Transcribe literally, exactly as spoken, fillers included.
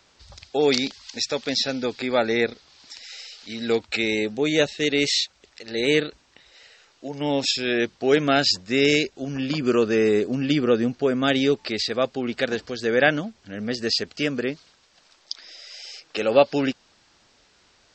hoy he estado pensando que iba a leer y lo que voy a hacer es leer unos eh, poemas de un libro de un libro de un poemario que se va a publicar después de verano, en el mes de septiembre, que lo va a publicar